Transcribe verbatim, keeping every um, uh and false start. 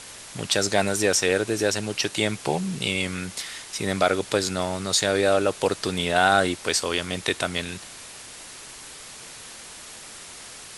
muchas ganas de hacer desde hace mucho tiempo. Em, sin embargo, pues no, no se había dado la oportunidad y pues obviamente también